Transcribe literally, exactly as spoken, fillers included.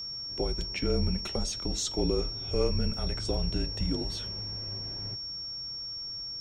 by the German classical scholar Hermann Alexander Diels.